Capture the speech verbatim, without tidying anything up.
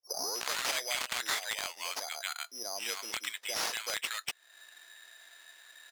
You know, I'm looking at these guys, but